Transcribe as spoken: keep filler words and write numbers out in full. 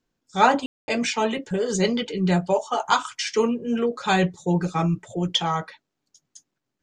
Radio Emscher Lippe sendet in der Woche acht Stunden Lokalprogramm pro Tag.